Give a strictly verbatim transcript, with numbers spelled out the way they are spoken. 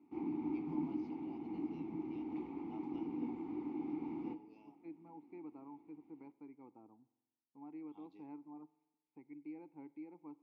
उसके मैं उसके ही बता रहा हूँ, उसके सबसे बेस्ट तरीका बता रहा हूँ। तुम्हारी ये बताओ, शहर तुम्हारा सेकंड ईयर है, थर्ड ईयर है, फर्स्ट